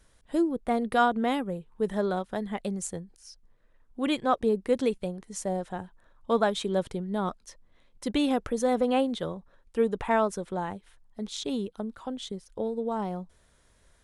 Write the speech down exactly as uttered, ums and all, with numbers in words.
Who would then guard Mary with her love and her innocence? Would it not be a goodly thing to serve her, although she loved him not, to be her preserving angel through the perils of life, and she unconscious all the while?